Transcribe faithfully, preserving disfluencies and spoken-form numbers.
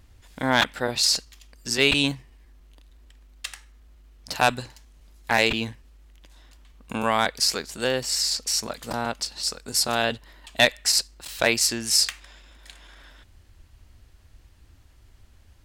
Alright, press Z, tab A, right, select this, select that, select this side, X, faces,